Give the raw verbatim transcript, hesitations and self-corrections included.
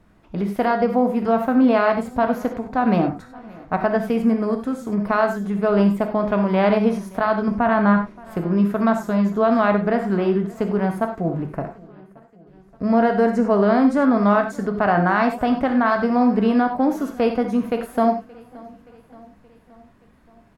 Ele será devolvido a familiares para o sepultamento. A cada seis minutos, um caso de violência contra a mulher é registrado no Paraná, segundo informações do Anuário Brasileiro de Segurança Pública. Um morador de Rolândia, no norte do Paraná, está internado em Londrina com suspeita de infecção